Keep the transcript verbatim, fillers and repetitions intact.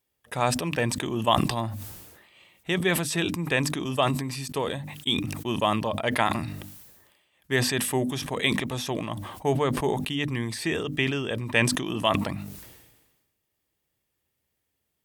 podcast om danske udvandrere. Her vil jeg fortælle den danske udvandringshistorie en udvandrer ad gangen. Ved at sætte fokus på enkeltpersoner, håber jeg på at give et nuanceret billede af den danske udvandring.